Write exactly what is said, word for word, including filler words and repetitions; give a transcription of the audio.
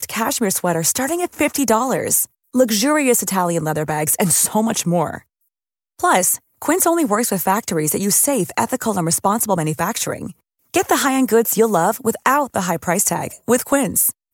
cashmere sweater starting at fifty dollars, luxurious Italian leather bags, and so much more. Plus, Quince only works with factories that use safe, ethical, and responsible manufacturing. Get the high-end goods you'll love without the high price tag with Quince.